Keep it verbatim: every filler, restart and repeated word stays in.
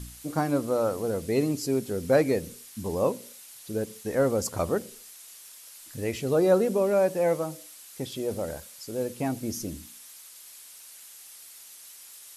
some kind of a, whether a bathing suit or a beged below, so that the erva is covered. So that it can't be seen.